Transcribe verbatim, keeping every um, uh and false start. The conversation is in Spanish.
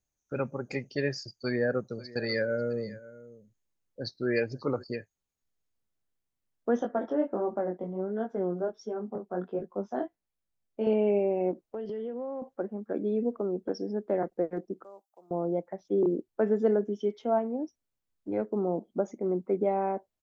Pero ¿por qué quieres estudiar o te gustaría estudiar psicología? Pues aparte de como para tener una segunda opción por cualquier cosa, eh, pues yo llevo, por ejemplo, yo llevo con mi proceso terapéutico como ya casi, pues desde los dieciocho años, llevo como básicamente ya